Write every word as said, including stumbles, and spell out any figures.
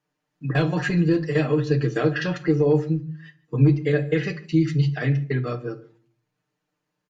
Daraufhin wird er aus der Gewerkschaft geworfen, womit er effektiv nicht einstellbar wird.